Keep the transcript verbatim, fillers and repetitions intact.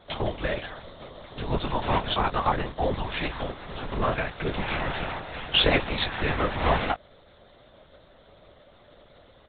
schoolpleger. Ten geval van slaat hard in onderviegel. Dat is een belangrijk punt. zeventien september van